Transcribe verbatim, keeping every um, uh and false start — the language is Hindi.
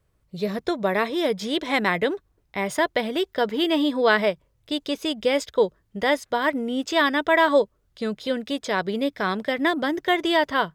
यह तो बड़ा ही अजीब है मैडम, ऐसा पहले कभी नहीं हुआ है कि किसी गेस्ट को दस बार नीचे आना पड़ा हो क्योंकि उनकी चाबी ने काम करना बंद कर दिया था।